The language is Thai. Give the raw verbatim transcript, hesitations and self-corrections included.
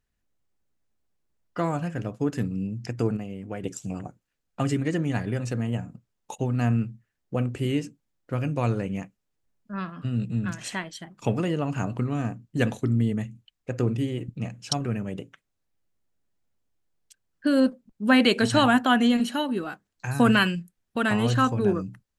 ก็ถ้าเกิดเราพูดถึงการ์ตูนในวัยเด็กของเราอะเอาจริงมันก็จะมีหลายเรื่องใช่ไหมอย่างโคนันวันพีซดราก้อนบอลอะไรเงี้ยอ่าอืมอืมอ่าใช่ใช่ผมก็เลยจะลองถามคุณว่าอย่างคุณมีไหมการ์ตูนที่เนี่ยชอบดูในวัยเด็กคือวัยเด็กก็อ่าฮะชอบนะตอนนี้ยังชอบอยู่อะอ่โคนันาโคนัอ๋อนนี่ชอบดูแบบเป็นโคนัน